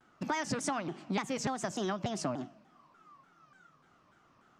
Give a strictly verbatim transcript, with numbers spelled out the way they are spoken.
Qual é o seu sonho? Já se fosse assim, não tem sonho.